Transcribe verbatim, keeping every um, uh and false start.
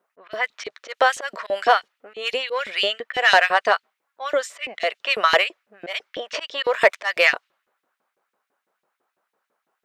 वह चिपचिपा सा घोंघा मेरी ओर रेंग कर आ रहा था और उससे डर के मारे मैं पीछे की ओर हटता गया।